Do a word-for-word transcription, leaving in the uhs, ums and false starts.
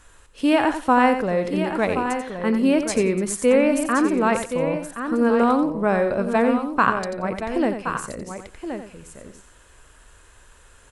Here a fire glowed in the grate, and here too, mysterious and delightful, hung a long row of very fat white pillowcases.